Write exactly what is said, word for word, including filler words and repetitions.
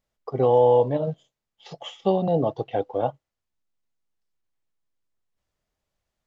그러면 숙소는 어떻게 할 거야?